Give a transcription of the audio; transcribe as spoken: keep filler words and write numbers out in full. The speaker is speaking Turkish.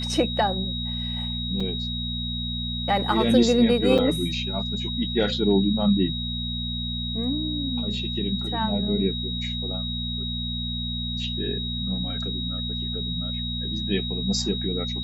Gerçekten mi? Evet. Yani altın Eğlencesine günü yapıyorlar bu dediğimiz işi. Aslında çok ihtiyaçları olduğundan değil. Ay Hımm. şekerim, kadınlar böyle Trabzon. yapıyormuş falan. İşte normal kadınlar, fakir kadınlar. E biz de yapalım. Nasıl yapıyorlar? Çok